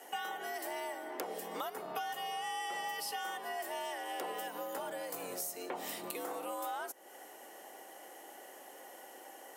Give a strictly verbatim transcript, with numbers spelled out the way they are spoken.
मन परेशान है हो रही सी क्यों रुआ